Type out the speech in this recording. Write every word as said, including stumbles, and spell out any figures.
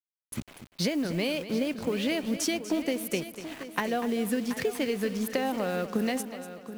J'ai nommé les projets routiers contestés. Alors les auditrices et les auditeurs euh, connaissent